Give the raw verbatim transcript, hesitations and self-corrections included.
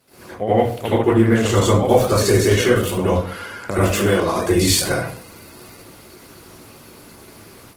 Och, och på de människor som ofta ser sig själv som då rationella ateister.